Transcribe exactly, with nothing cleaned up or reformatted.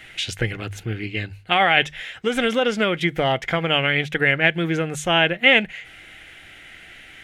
Just thinking about this movie again. All right. Listeners, let us know what you thought. Comment on our Instagram at Movies on the Side. And